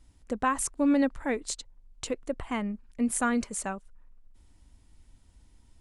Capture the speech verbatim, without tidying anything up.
The Basque woman approached, took the pen, and signed herself.